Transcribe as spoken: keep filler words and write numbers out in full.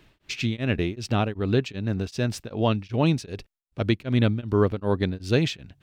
Christianity is not a religion in the sense that one joins it by becoming a member of an organization.